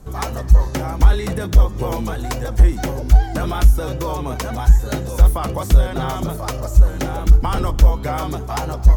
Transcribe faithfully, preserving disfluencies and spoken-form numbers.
Mali the Bobo, Mali the P. The Master Goma, the Master Safa Quasanama, Mano Pogama.